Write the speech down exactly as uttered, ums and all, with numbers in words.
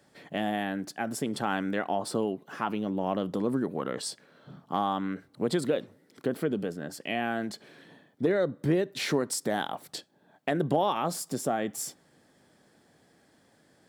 And at the same time, they're also having a lot of delivery orders, um, which is good. Good for the business. And they're a bit short-staffed. And the boss decides,